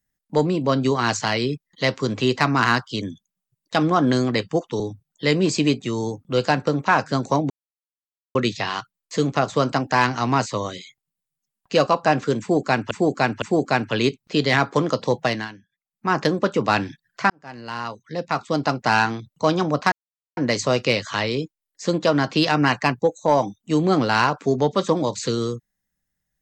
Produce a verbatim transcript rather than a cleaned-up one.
บ่มีบ่อนอยู่อาศัยและพื้นที่ทำมาหากินจำนวนหนึ่งได้ปลุกตัวและมีชีวิตอยู่โดยการพึ่งพาเครื่องของบริจาคซึ่งภาคส่วนต่างๆเอามาซอยเกี่ยวกับการฟื้นฟูการฟูการฟูการผลิตที่ได้รับผลกระทบไปนั้นมาถึงปัจจุบันทางการลาวและภาคส่วนต่างๆก็ยังบ่ทันได้ซอยแก้ไขซึ่งเจ้าหน้าที่อำนาจการปกครองอยู่เมืองหลาผู้บ่ประสงค์ออกสื่อ